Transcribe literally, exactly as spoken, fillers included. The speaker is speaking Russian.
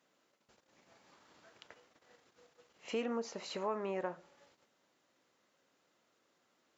фильмы со всего мира